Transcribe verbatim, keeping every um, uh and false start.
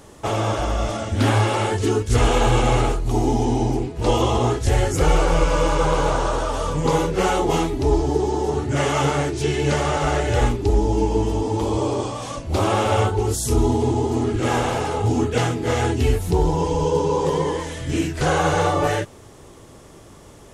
Najuta kumpoteza mwanga wangu na njia yangu, kwa busula udanganyifu ikawe